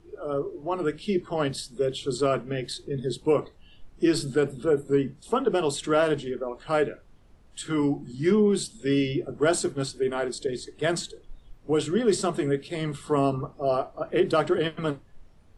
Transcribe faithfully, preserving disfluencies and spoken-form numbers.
uh, one of the key points that Shahzad makes in his book is that the, the fundamental strategy of al-Qaeda to use the aggressiveness of the United States against it was really something that came from uh, Doctor Ayman